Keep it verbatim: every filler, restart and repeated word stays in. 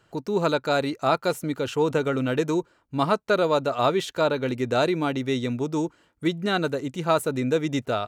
ಕುತೂಹಲಕಾರಿ ಆಕಸ್ಮಿಕ ಶೋಧಗಳು ನಡೆದು ಮಹತ್ತರವಾದ ಆವಿಷ್ಕಾರಗಳಿಗೆ ದಾರಿಮಾಡಿವೆ ಎಂಬುದು ವಿಜ್ಞಾನದ ಇತಿಹಾಸದಿಂದ ವಿದಿತ.